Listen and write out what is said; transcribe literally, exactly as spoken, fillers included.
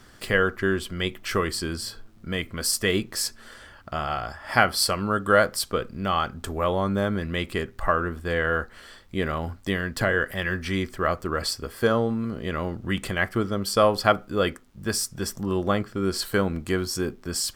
characters make choices, make mistakes, uh, have some regrets, but not dwell on them and make it part of their, you know, their entire energy throughout the rest of the film, you know, reconnect with themselves. Have like this, this little length of this film gives it this